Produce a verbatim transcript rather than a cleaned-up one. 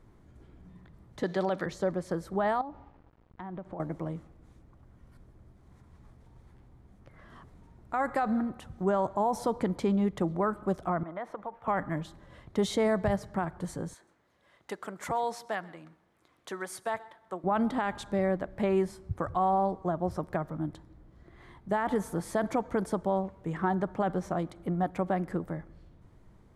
to deliver services well and affordably. Our government will also continue to work with our municipal partners to share best practices, to control spending, to respect the one taxpayer that pays for all levels of government. That is the central principle behind the plebiscite in Metro Vancouver.